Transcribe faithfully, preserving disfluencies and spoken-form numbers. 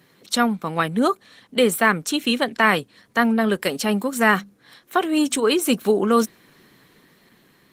trong và ngoài nước để giảm chi phí vận tải, tăng năng lực cạnh tranh quốc gia, phát huy chuỗi dịch vụ logistics